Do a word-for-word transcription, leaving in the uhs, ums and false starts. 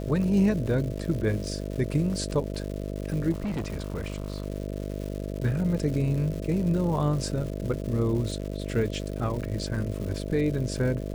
When he had dug two beds, the king stopped and repeated his questions. The hermit again gave no answer, but rose, stretched out his hand for the spade, and said,